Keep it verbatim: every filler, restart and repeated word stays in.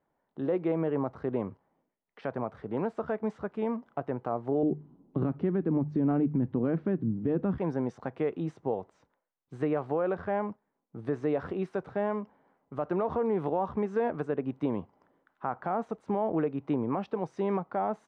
לגיימרים מתחילים. כשאתם מתחילים לשחק משחקים, אתם תעברו רכבת אמוציונלית מטורפת, בטח אם זה משחקי אי-ספורטס. זה יבוא אליכם, וזה יכעיס אתכם, ואתם לא יכולים לברוח מזה, וזה לגיטימי. הכעס עצמו הוא לגיטימי. מה שאתם עושים עם הכעס,